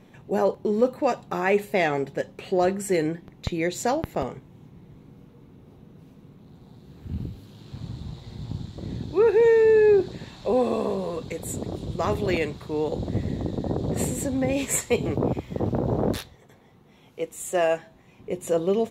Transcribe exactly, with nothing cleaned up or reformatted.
Well, look what I found that plugs in to your cell phone. Woohoo! Oh, it's lovely and cool. This is amazing. It's uh, it's a little